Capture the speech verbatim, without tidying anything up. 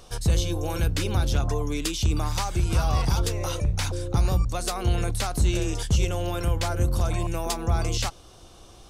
Said she wanna be my job, but really she my hobby, y'all. Uh, uh, uh, I'm a buzz on on a Tati. She don't wanna ride a car, you know I'm riding shot.